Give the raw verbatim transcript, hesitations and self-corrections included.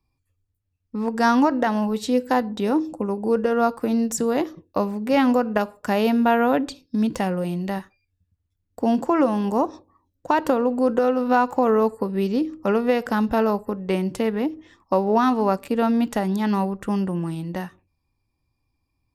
Vuga ng'odda mu bukiikaddyo ku luguudo lwa Queensway ovuge ng'odda ku Kayemba Road mita lwenda. Ku nkulungo kwata oluguudo oluvaako olwokubiri oluva e Kampala okudda Entebbe obuwanvu bwa kilomita nnya n'obutundu mwenda.